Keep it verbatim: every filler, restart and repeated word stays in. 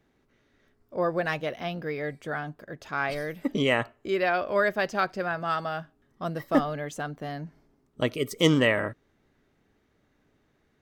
Or when I get angry or drunk or tired. Yeah. You know, or if I talk to my mama on the phone or something. Like it's in there.